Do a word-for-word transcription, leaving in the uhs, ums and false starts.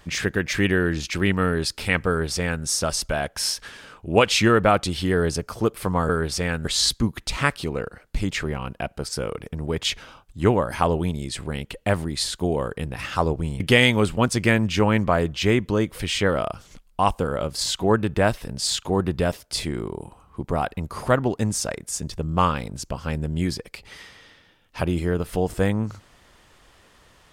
Trick-or-treaters, dreamers, campers, and suspects. What you're about to hear is a clip from our and spooktacular Patreon episode in which your Halloweenies rank every score in the Halloween. The gang was once again joined by J. Blake Fischera, author of Scored to Death and Scored to Death two, who brought incredible insights into the minds behind the music. How do you hear the full thing?